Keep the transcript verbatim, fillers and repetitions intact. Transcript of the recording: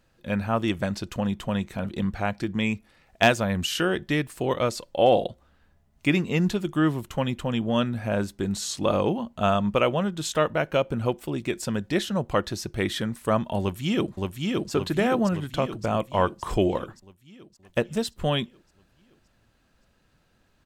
and how the events of twenty twenty kind of impacted me, as I am sure it did for us all. Getting into the groove of twenty twenty-one has been slow, um, but I wanted to start back up and hopefully get some additional participation from all of you. All of you. So today I wanted to talk about our core. At this point,